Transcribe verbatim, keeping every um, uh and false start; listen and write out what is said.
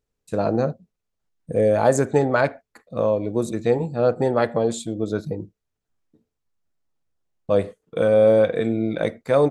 تسأل عنها. آه، عايز اتنقل معاك اه لجزء تاني، انا اتنقل معاك معلش لجزء تاني. طيب، الاكونت